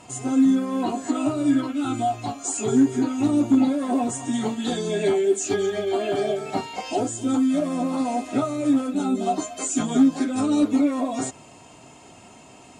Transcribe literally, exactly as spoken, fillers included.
Svoju hrabrost i umijeće ostavio kraj nama, svoju hrabrost